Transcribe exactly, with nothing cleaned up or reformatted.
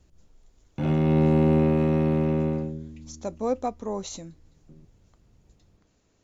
с тобой попросим